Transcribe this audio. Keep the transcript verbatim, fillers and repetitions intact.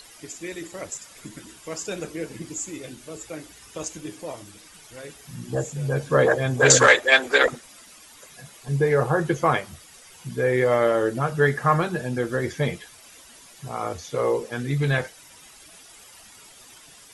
It's really first. First time that we are going to see, and first time, first to be formed, right? That's, so, that's right. And that's right. And they're and they are hard to find. They are not very common, and they're very faint. Uh, so, and even after